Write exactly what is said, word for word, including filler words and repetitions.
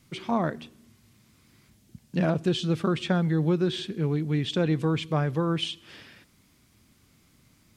heart. Now, if this is the first time you're with us, we, we study verse by verse.